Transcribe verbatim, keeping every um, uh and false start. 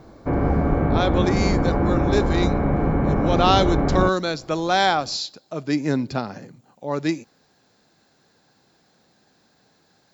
I believe that we're living in what I would term as the last of the end time, or the